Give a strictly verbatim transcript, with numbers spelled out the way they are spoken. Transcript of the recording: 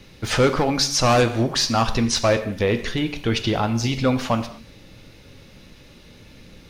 Die Bevölkerungszahl wuchs nach dem Zweiten Weltkrieg durch die Ansiedlung von